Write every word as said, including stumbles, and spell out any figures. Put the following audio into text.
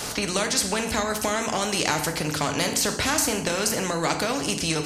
the largest wind power farm on the African continent, surpassing those in Morocco, Ethiopia,